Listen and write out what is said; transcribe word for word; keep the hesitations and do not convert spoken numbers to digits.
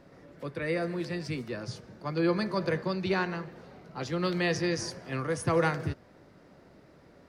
Otra idea muy sencillas. Cuando yo me encontré con Diana hace unos meses en un restaurante,